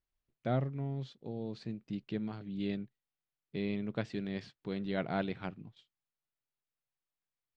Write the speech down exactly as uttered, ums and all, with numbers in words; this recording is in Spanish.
¿Darnos o sentí que más bien en ocasiones pueden llegar a alejarnos?